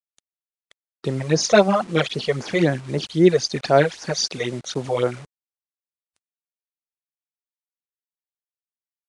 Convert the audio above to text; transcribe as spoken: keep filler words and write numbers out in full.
Dem Ministerrat möchte ich empfehlen, nicht jedes Detail festlegen zu wollen.